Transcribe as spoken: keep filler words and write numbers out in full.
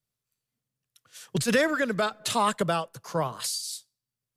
Well, today we're going to talk about the cross.